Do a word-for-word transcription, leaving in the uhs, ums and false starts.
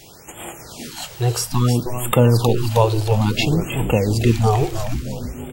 Next time, careful about the direction. Okay, it's good now.